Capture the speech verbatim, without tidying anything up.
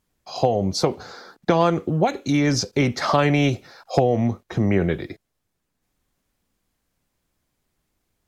home. So, Don, what is a tiny home community?